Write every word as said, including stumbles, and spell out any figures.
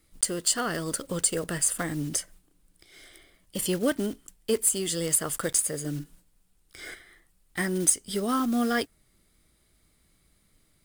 to a child or to your best friend. If you wouldn't, it's usually a self-criticism. And you are more likely